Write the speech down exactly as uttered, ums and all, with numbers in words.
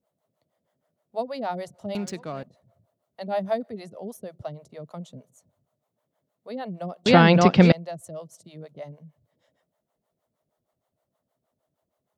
What we are is plain to God, and I hope it is also plain to your conscience. We are not we trying are not to commend ourselves to you again,